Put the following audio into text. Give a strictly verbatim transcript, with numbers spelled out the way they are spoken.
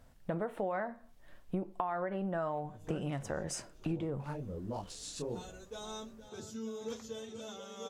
Number four, you already know the answers. You do. I'm a lost soul.